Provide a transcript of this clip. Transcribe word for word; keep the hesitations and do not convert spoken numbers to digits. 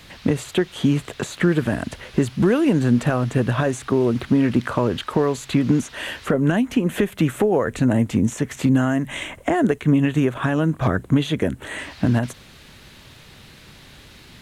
Mister Keith Strudevant. His brilliant and talented high school and community college choral students from nineteen fifty-four to nineteen sixty-nine, and the community of Highland Park, Michigan. And that's